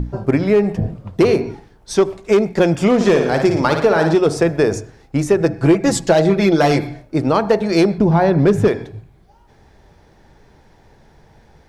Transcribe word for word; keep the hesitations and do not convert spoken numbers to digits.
brilliant day. So in conclusion, I think Michelangelo said this. He said the greatest tragedy in life is not that you aim too high and miss it.